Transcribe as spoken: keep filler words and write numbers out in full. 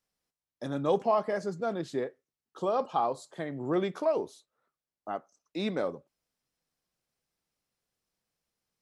and then no podcast has done this yet. Clubhouse came really close. I emailed them.